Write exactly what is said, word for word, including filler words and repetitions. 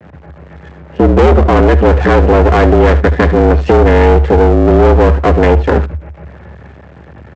He built upon Nikola Tesla's idea for connecting machinery to the real work of nature.